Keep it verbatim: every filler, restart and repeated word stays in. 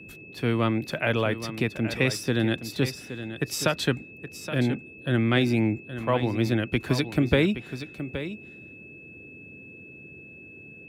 to um to Adelaide to, um, to get them Adelaide tested, and it's just and it's, it's such a it's such an, a, an amazing an problem, amazing isn't it? Because problem, it can be because it can be.